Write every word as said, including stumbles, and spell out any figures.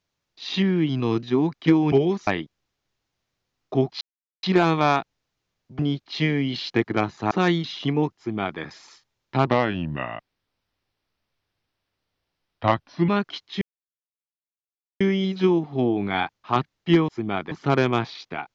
周囲の状況防災。こちらは、に注意してください。下妻です。ただいま。竜巻注意情報が発表されました。